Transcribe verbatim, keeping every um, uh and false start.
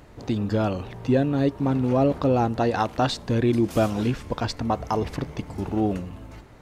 Tinggal dia naik manual ke lantai atas dari lubang lift bekas tempat Albert dikurung.